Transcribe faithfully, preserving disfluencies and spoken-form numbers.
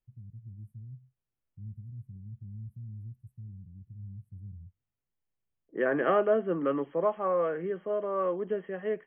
تعرفنا بيه سوا ونتعرف على الأماكن اللي أنا فعلا ما زرتش تايلاند قبل كده ونفسي أزورها. يعني اه لازم، لانه الصراحة هي صار وجهة سياحية